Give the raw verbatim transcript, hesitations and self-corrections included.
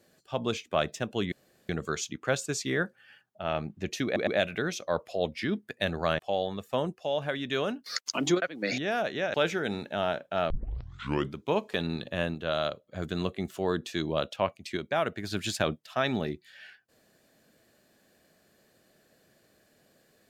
published by Temple University Press this year. Um, the two ed- editors are Paul Jupe and Ryan Paul on the phone. Paul, how are you doing? I'm doing having me. Yeah, yeah, pleasure, and uh, uh, enjoyed the book, and and uh, have been looking forward to uh, talking to you about it because of just how timely